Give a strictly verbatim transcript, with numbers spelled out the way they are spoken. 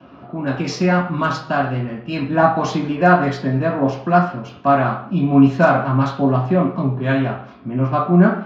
que sea más tarde en el tiempo. La posibilidad de extender los plazos para inmunizar a más población, aunque haya menos vacuna,